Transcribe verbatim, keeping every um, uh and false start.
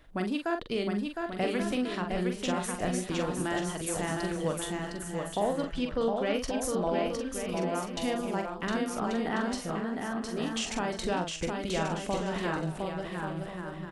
When he got in, when he got everything in, happened everything just happened as the old man had said it would. All the people, great and small, around him like ants on an anthill, and each tried to outbid the other for the hand.